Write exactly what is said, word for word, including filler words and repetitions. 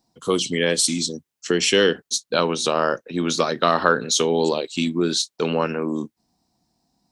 coached me that season for sure. That was our, he was like our heart and soul. Like he was the one who